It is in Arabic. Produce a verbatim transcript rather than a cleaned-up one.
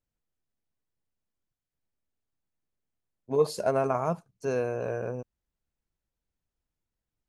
بص انا لعبت